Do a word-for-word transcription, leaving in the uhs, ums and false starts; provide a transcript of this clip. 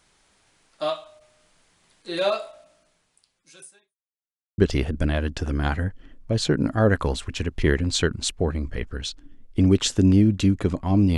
Uh, yeah, je sais. Brevity had been added to the matter by certain articles which had appeared in certain sporting papers, in which the new Duke of Omnium